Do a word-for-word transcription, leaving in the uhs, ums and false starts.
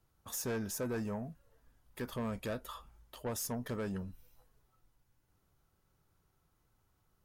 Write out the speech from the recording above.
Marcel Sadaillan, quatre-vingt-quatre, trois cents Cavaillon